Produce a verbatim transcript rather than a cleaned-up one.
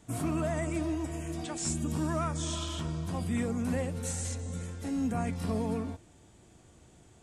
Flame, just the brush of your lips, and I told